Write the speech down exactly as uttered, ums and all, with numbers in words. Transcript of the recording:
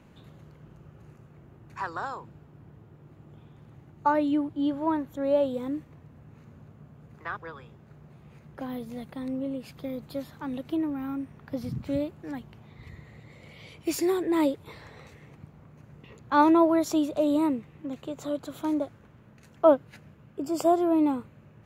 Hello. Are you evil in three A M? Not really. Guys, like, I'm really scared. Just, I'm looking around because it's three, like, it's not night. I don't know where it says A M. Like, it's hard to find it. Oh, it just said it right now.